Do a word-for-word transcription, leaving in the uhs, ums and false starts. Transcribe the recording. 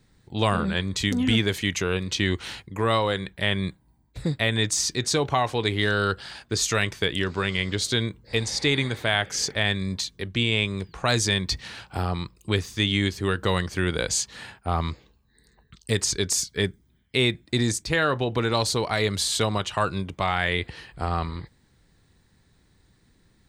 learn mm. and to yeah. be the future and to grow. And, and, and it's, it's so powerful to hear the strength that you're bringing just in, in stating the facts and being present, um, with the youth who are going through this. Um, it's, it's, it, it, it is terrible, but it also, I am so much heartened by, um,